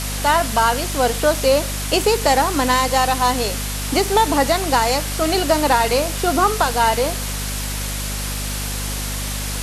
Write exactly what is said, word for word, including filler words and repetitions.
तार बाईस वर्षों से इसी तरह मनाया जा रहा है, जिसमें भजन गायक सुनील गंगराड़े, शुभम पगारे,